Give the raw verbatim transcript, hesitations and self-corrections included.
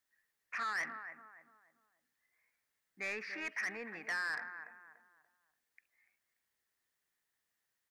반. 네 시 반입니다.